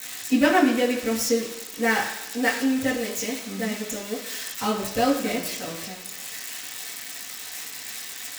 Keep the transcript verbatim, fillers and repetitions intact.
iba ma videli proste na, na internete, mm. dajme tomu, alebo v telke. V telke.